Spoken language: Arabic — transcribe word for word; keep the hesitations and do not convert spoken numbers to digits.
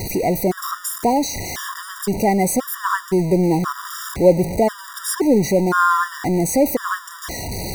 في ألفين وستة عشر كان سيف العدل بالنهر، وبالتالي الجماعة أن سيف